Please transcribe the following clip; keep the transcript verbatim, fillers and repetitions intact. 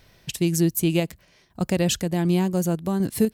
végző cégek. A kereskedelmi ágazatban főként